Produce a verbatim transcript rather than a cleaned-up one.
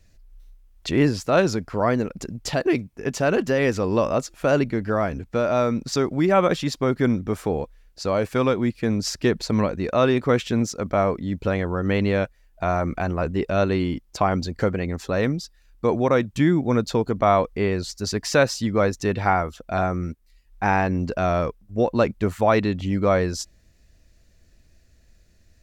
Jesus, that is a grind. ten a, ten a day is a lot. That's a fairly good grind. But um, so we have actually spoken before. So I feel like we can skip some of like the earlier questions about you playing in Romania um, and like the early times in Copenhagen Flames. But what I do want to talk about is the success you guys did have um, and uh, what like divided you guys